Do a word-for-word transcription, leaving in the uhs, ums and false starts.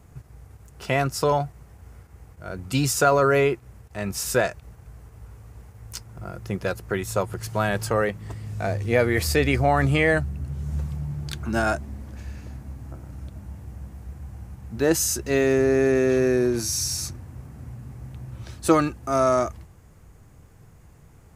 cancel, uh, decelerate, and set. Uh, I think that's pretty self-explanatory. Uh, you have your city horn here. Uh, this is so uh,